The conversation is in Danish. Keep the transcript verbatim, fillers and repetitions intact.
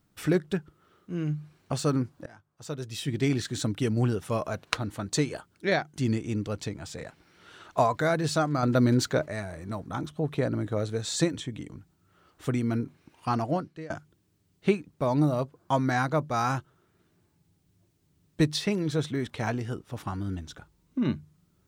flygte, mm. og, sådan, ja, og så er det de psykedeliske, som giver mulighed for at konfrontere ja. dine indre ting og sager. Og at gøre det sammen med andre mennesker er enormt angstprovokerende, men kan også være sindssygt givende. Fordi man render rundt der, helt bonget op, og mærker bare betingelsesløs kærlighed for fremmede mennesker. Hmm.